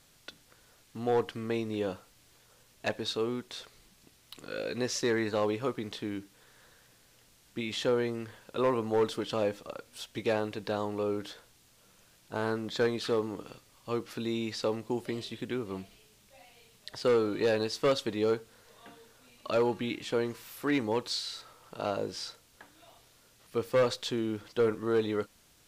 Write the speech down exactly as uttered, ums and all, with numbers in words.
Mod Mania episode. Uh, in this series I'll be hoping to be showing a lot of the mods which I've uh, began to download and showing you some, hopefully some cool things you could do with them. So yeah, in this first video I will be showing three mods, as the first two don't really re